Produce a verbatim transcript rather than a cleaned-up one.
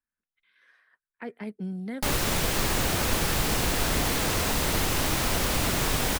I I never